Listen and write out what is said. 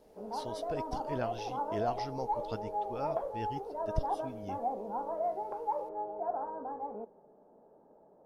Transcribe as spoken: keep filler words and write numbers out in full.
Son spectre élargi et largement contradictoire mérite d'être souligné.